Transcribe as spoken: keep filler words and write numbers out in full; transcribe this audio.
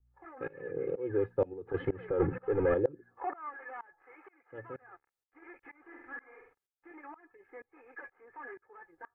Ee, o yüzden İstanbul'a taşınmışlardı benim ailem. Hı hı.